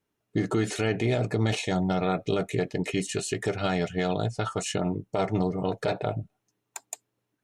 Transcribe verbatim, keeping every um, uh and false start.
Bydd gweithredu argymellion ar adolygiad yn ceisio sicrhau rheolaeth achosion barnwrol gadarn